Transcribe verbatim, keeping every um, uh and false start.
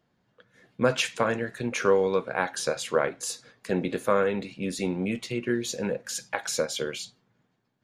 Much finer control of access rights can be defined using mutators and accessors.